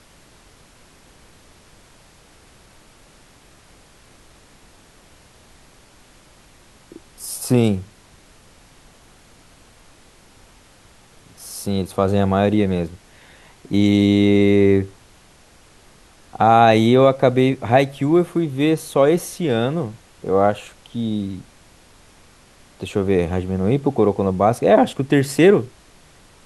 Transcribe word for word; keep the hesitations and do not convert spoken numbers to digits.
Sim, sim, eles fazem a maioria mesmo. E aí eu acabei. Haikyuu eu fui ver só esse ano. Eu acho que. Deixa eu ver, Hajime no Ippo, Kuroko no Basket. É, acho que o terceiro.